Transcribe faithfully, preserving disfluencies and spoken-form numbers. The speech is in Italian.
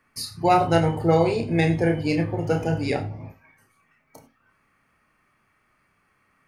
Guardano Chloe mentre viene portata via.